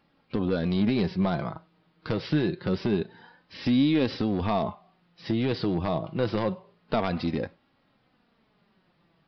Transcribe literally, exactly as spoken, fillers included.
对不对？你一定也是卖嘛。可是可是十一月十五号，十一月十五号那时候大盘几点？